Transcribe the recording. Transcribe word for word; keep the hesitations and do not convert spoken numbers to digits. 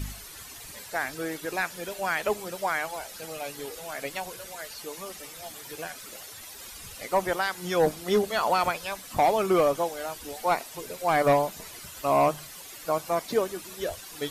Cả người Việt Nam, người nước ngoài, đông người nước ngoài không ạ? Server này nhiều nước ngoài, đánh nhau với nước ngoài sướng hơn đánh nhau với Việt Nam. Cái con Việt Nam nhiều mưu mẹo ba mạnh nhá, khó mà lừa con Việt Nam xuống các bạn. Hội nước ngoài nó nó nó nó chưa có nhiều kinh nghiệm. Mình